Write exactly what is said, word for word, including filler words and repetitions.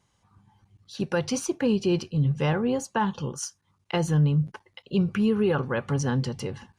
He participated in various battles as an imperial representative.